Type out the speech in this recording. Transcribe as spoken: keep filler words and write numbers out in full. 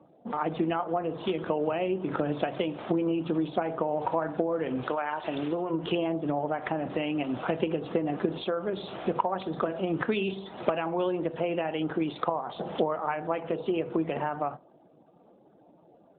I do not want to see it go away because I think we need to recycle cardboard and glass and aluminum cans and all that kind of thing, and I think it's been a good service. The cost is going to increase, but I'm willing to pay that increased cost, or I'd like to see if we could have a